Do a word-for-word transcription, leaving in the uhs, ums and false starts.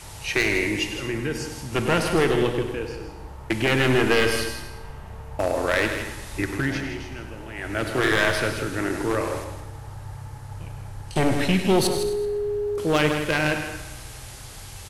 changed. I mean, this, the best way to look at this is to get into this, all right, the appreciation of the land. That's where your assets are going to grow. Can people like that